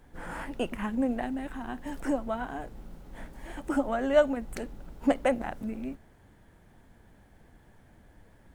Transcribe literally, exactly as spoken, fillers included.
อีกครั้งหนึ่งได้ไหมคะเผื่อว่าเผื่อว่าเรื่องมันจะไม่เป็นแบบนี้